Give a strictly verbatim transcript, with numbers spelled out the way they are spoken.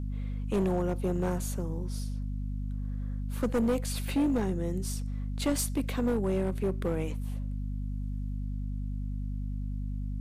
in all of your muscles. For the next few moments, just become aware of your breath.